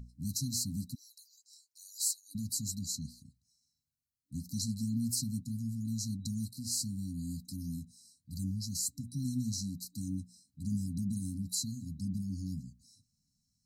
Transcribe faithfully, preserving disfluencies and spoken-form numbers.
Večer se vykládala do cuždy šachy. Někteří dělníci vypravovali za daleký severní kraj, kde může spokojeně žít ten, kdo má dobré ruce a dobrou hlavu.